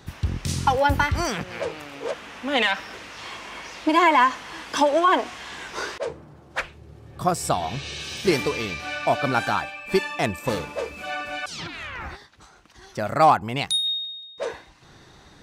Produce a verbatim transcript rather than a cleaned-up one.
เขาอ้วนปะไม่นะไม่ได้ละเขาอ้วนข้อสองเปลี่ยนตัวเองออกกำลังกายฟิตแอนด์เฟิร์มจะรอดไหมเนี่ย